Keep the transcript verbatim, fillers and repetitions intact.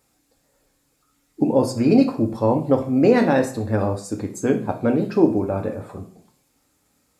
Um aus wenig Hubraum noch mehr Leistung herauszukitzeln, hat man den Turbolader erfunden.